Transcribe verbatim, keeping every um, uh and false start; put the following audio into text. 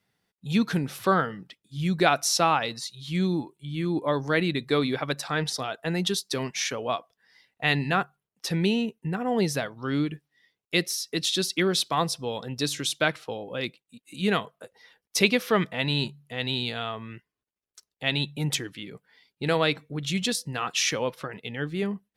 you confirmed, you got sides, you you are ready to go, you have a time slot, and they just don't show up. And not to me, not only is that rude, it's it's just irresponsible and disrespectful. Like, you know, take it from any any um any interview. You know, like, would you just not show up for an interview?